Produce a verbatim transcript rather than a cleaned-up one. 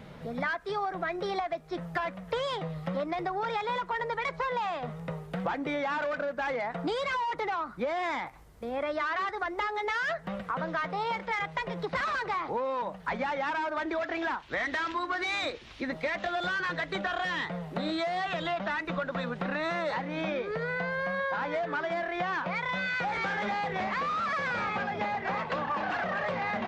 எல்லாத்தையும் ஒரு வண்டியில வச்சு கட்டி என்ன இந்த ஊர் எல்லையில கொண்டு வந்து விட சொல்லு. வண்டியை யார் ஓட்டுறது தாயே? நீதான் ஓட்டணும். ஏன்? வேற யாராவது வந்தாங்கன்னா அவங்க அதே இடத்துல ரத்தம் கக்கி சாவாங்க. ஓ ஐயா, யாராவது வண்டி ஓட்டுறீங்களா? வேண்டாம் பூபதி, இது கேட்டதெல்லாம் நான் கட்டி தர்றேன். நீயே எல்லையை தாண்டி கொண்டு போய் விட்டுரு. சரி தாயே, மலை ஏறியா?